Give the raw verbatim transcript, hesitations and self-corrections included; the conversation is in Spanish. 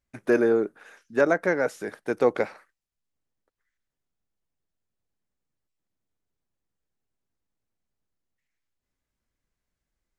Te le- Ya la cagaste, te toca.